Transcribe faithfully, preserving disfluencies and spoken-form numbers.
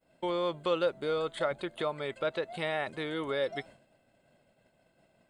Bullet bill tried to kill me, but it can't do it.